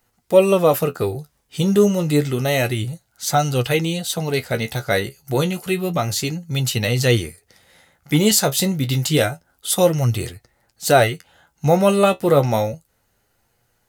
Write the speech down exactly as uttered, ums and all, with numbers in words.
पल्लवाफोरखौ हिन्दू मन्दिर लुनायारि सानज'थायनि संरैखानि थाखाय बयनिख्रुइबो बांसिन मिन्थिनाय जायो, बिनि साबसिन बिदिन्थिआ शोर मन्दिर, जाय ममल्लापुरमाव